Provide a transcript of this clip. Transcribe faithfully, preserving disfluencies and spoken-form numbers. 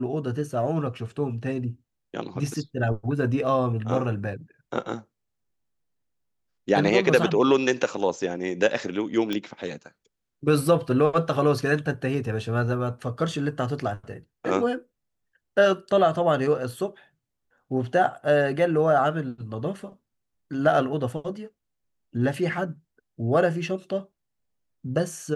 الاوضه تسع عمرك شفتهم تاني. يا نهار دي الست اسود. العجوزه دي اه من اه. بره الباب. اه. اه. يعني هي المهم يا كده صاحبي، بتقول له ان انت خلاص، يعني ده اخر لو- يوم ليك في حياتك. بالظبط اللي هو انت خلاص كده انت انتهيت يا باشا، ما, ما تفكرش ان انت هتطلع تاني. اه. المهم آه، طلع طبعا يو- الصبح وبتاع، آه، جه اللي هو عامل النظافه، لقى الاوضه فاضيه، لا في حد ولا في شنطه، بس